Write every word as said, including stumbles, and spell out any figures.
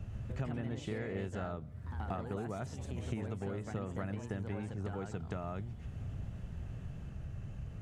Coming in this year is uh, uh, Billy West. He's the voice of Ren and Stimpy. He's the voice of Doug.